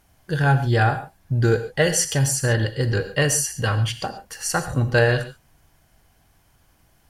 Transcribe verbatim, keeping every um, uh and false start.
Gravia, de Hesse-Cassel et de Hesse-Darmstadt s'affrontèrent.